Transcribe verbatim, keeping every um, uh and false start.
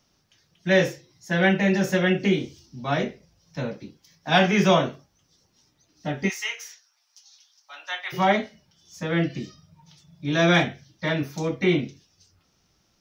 plus seven times is seventy by thirty. Add these all. thirty-six, one thirty-five, seventy, eleven, ten, fourteen,